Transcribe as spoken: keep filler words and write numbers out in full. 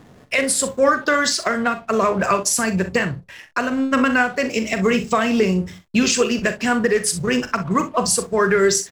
And supporters are not allowed outside the tent. Alam naman natin in every filing, usually the candidates bring a group of supporters